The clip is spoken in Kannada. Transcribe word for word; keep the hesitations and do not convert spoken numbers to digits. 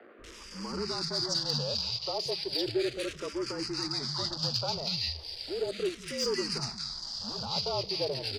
ಮರದಾಚಾರ್ಯ ಮೇಲೆ ಸಾಕಷ್ಟು ಬೇರೆ ಬೇರೆ ಥರದ ಕಬೋರ್ಡ್ ಆಯ್ಕೆಗಳನ್ನ ಇಟ್ಕೊಂಡಿರ್ಬೇಕು ತಾನೆ. ಇವ್ರ ಹತ್ರ ಇಷ್ಟೇ ಇರೋದಂತ ಏನು ಆಟ ಆಡ್ತಿದ್ದಾರೆ ನನಗೆ.